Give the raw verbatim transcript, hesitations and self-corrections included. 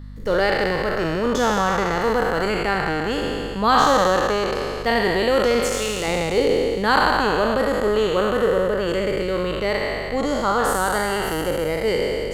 தொள்ளாயிரத்தி முப்பத்தி மூன்றாம் ஆண்டு நவம்பர் பதினெட்டாம் தேதி மார்ஷல் பர்தே தனது வெலோடைன் ஸ்ட்ரீட் லைனரில் நாற்பத்தி ஒன்பது புள்ளி ஒன்பது ஒன்பது இரண்டு கிலோமீட்டர் புது ஹவர் சாதனையை செய்த பிறகு